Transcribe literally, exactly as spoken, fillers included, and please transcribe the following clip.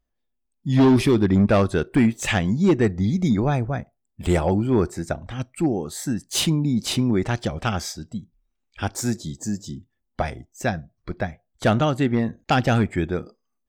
优秀的领导者对于产业的里里外外了若指掌，他做事亲力亲为，他脚踏实地，他知己知己，百战不殆。讲到这边，大家会觉得